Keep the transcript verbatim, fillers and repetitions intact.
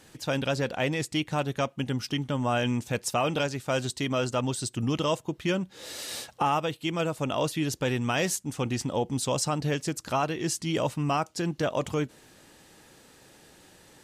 zweiunddreißig hat eine S D-Karte gehabt mit dem stinknormalen F A T zweiunddreißig-Filesystem, also da musstest du nur drauf kopieren. Aber ich gehe mal davon aus, wie das bei den meisten von diesen Open-Source-Handhelds jetzt gerade ist, die auf dem Markt sind. Der Odroid